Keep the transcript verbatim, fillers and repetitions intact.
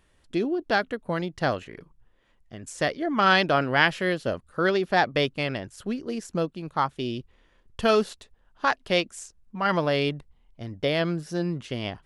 Do what Doctor Corny tells you, and set your mind on rashers of curly fat bacon and sweetly smoking coffee, toast, hot cakes, marmalade, and damson jam.